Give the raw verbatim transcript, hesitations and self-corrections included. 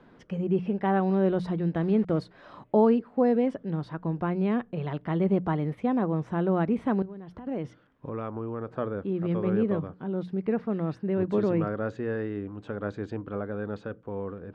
que dirigen cada uno de los ayuntamientos. Hoy, jueves, nos acompaña el alcalde de Palenciana, Gonzalo Ariza. Muy buenas tardes. Hola, muy buenas tardes. Y bienvenido a, a los micrófonos de Hoy por Hoy. Muchísimas gracias y muchas gracias siempre a la cadena SER por